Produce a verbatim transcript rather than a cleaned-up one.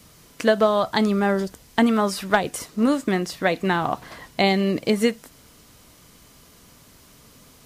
global animal animals rights movement right now? And is it